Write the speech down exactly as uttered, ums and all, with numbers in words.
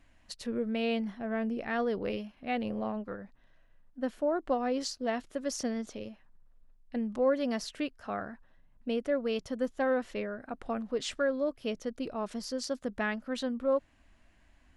to remain around the alleyway any longer. The four boys left the vicinity, and boarding a streetcar, made their way to the thoroughfare upon which were located the offices of the bankers and brokers.